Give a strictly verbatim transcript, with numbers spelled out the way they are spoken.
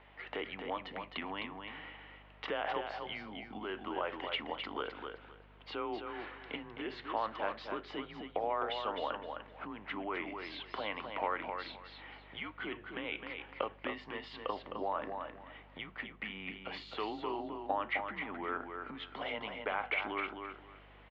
that you want to be doing, that helps you live the life that you want to live. So, in this context, let's say you are someone who enjoys planning parties. You could make a business of one. You could be a solo entrepreneur who's planning bachelor